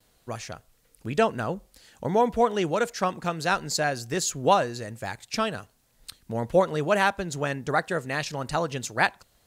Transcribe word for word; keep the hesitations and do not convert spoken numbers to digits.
Russia? We don't know. Or more importantly, what if Trump comes out and says this was, in fact, China? More importantly, what happens when Director of National Intelligence Ratcliffe